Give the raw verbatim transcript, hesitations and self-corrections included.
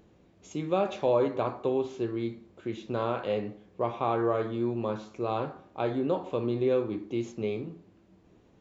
Siva Choy Dato Sri Krishna and Rahayu Mahzam are you not familiar with these name